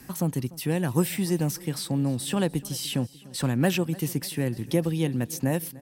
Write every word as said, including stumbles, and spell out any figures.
intellectuelle a refusé d'inscrire son nom sur la pétition sur la majorité sexuelle de Gabriel Matzneff